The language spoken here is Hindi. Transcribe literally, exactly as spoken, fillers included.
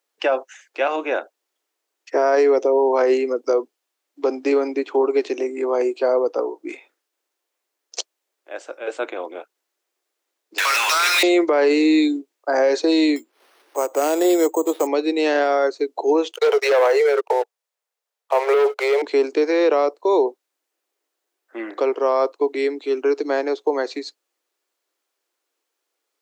क्या क्या हो गया? क्या ही बताओ भाई, मतलब बंदी बंदी छोड़ के चलेगी भाई, क्या बताओ अभी। ऐसा ऐसा क्या हो गया? पता नहीं भाई, ऐसे ही पता नहीं, मेरे को तो समझ नहीं आया, ऐसे घोस्ट कर दिया भाई मेरे को। हम लोग गेम खेलते थे रात को, कल रात को गेम खेल रहे थे, मैंने उसको मैसेज